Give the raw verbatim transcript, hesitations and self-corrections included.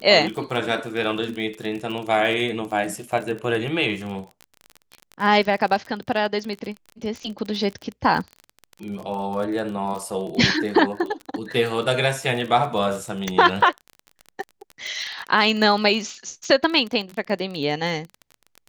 É. O projeto Verão dois mil e trinta não vai, não vai se fazer por ele mesmo. Ai, vai acabar ficando pra dois mil e trinta e cinco do jeito que tá. Olha, nossa, o, o, terror, o terror da Graciane Barbosa, essa menina. Ai, não, mas você também tá indo pra academia, né?